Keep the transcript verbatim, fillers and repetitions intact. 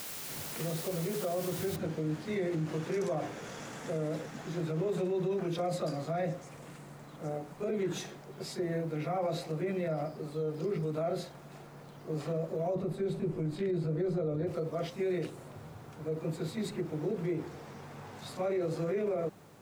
Ustanovitev avtocestne policije in potreba že zelo, zelo dolgo časa nazaj. Prvič se je država Slovenija z družbo Dars v avtocestni policiji zavezala leta dva tisoč štiri v koncesijski pogodbi. Stvar je ozorela.